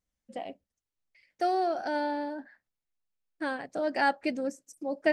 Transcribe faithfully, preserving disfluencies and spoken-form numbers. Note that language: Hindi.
जाए। तो आ, हाँ, तो अगर आपके दोस्त स्मोक कर